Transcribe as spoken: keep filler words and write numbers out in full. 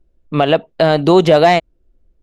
मतलब अ, दो जगह है